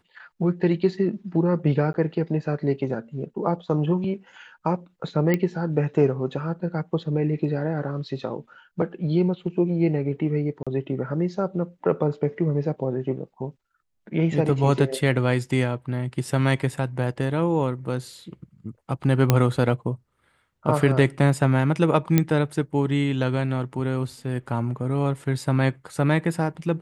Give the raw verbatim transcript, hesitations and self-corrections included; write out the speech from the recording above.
वो एक तरीके से पूरा भिगा करके अपने साथ लेके जाती है। तो आप समझो कि आप समय के साथ बहते रहो, जहां तक आपको समय लेके जा रहा है आराम से जाओ। बट ये मत सोचो कि ये नेगेटिव है ये पॉजिटिव है, हमेशा अपना पर्सपेक्टिव हमेशा पॉजिटिव रखो। तो यही ये सारी तो बहुत चीजें हैं। अच्छी एडवाइस दी आपने कि समय के साथ बहते रहो और बस अपने पे भरोसा रखो। और हाँ फिर हाँ। देखते हैं समय, मतलब अपनी तरफ से पूरी लगन और पूरे उससे काम करो, और फिर समय समय के साथ मतलब